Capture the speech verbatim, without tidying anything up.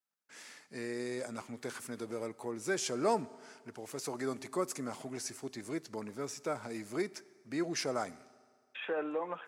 אנחנו תכף נדבר על כל זה. שלום לפרופסור גדעון טיקוצקי מהחוג לספרות עברית באוניברסיטה העברית בירושלים. שלום לך